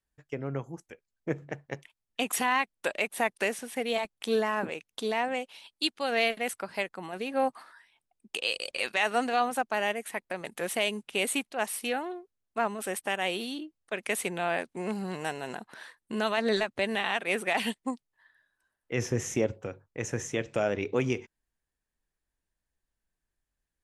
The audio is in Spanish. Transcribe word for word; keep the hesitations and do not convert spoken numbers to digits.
que no nos gusten. Exacto, exacto. Eso sería clave, clave y poder escoger, como digo, que, a dónde vamos a parar exactamente. O sea, en qué situación vamos a estar ahí, porque si no, mm, no, no, no, no vale la pena arriesgar. Eso es cierto, eso es cierto, Adri. Oye,